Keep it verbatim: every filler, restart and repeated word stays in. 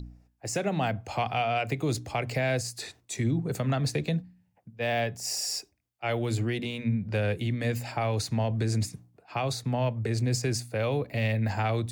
I said on my, po- uh, I think it was podcast two, if I'm not mistaken, that I was reading the E-Myth, how small business, how small businesses fail and how